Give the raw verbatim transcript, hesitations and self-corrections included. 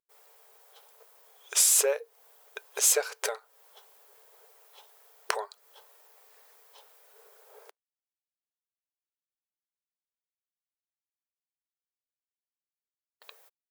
C'est certain. Point.